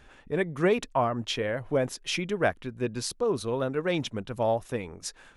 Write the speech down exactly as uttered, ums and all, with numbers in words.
in a great armchair whence she directed the disposal and arrangement of all things,